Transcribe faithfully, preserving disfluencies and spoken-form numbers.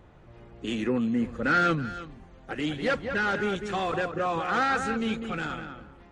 بیرون می کنم، علی ابن ابی طالب را عزل می کنم